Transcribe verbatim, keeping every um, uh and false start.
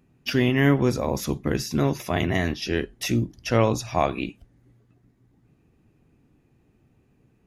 Traynor was also personal financier to Charles Haughey.